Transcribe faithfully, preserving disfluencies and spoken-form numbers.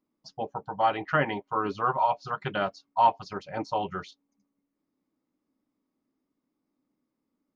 responsible for providing training for reserve officer cadets, officers, and soldiers.